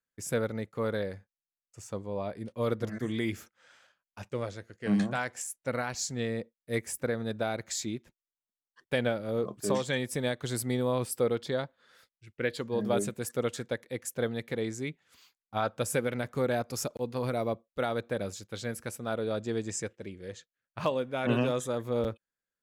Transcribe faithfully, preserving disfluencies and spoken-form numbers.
Severnej Kóree. To sa volá In Order to Live. A to máš ako keby uh-huh. tak strašne extrémne dark shit. Ten uh, okay. Solženicyn je akože z minulého storočia, že prečo bolo uh-huh. dvadsiate storočie tak extrémne crazy. A tá Severná Kórea, to sa odohráva práve teraz, že tá ženská sa narodila deväťdesiattri, vieš. Ale narodila uh-huh. sa v